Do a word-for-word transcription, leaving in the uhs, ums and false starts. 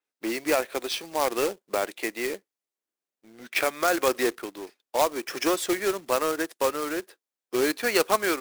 Benim bir arkadaşım vardı, Berke diye. Mükemmel body yapıyordu. Abi çocuğa söylüyorum, bana öğret, bana öğret. Öğretiyor, yapamıyorum.